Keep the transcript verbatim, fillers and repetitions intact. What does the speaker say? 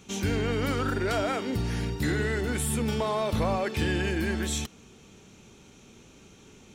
Sürrem güsmaha giriş